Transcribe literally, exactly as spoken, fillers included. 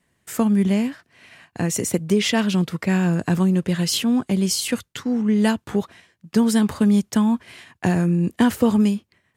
formulaire, euh, cette décharge en tout cas euh, avant une opération, elle est surtout là pour, dans un premier temps, euh, informer